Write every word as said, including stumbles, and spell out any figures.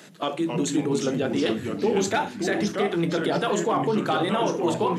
आपकी दूसरी डोज लग जाती है तो उसका सर्टिफिकेट निकल के आता है, उसको आपको निकाल लेना और उसको